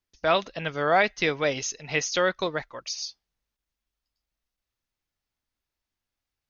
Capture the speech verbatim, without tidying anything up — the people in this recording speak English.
spelled in a variety of ways in historical records.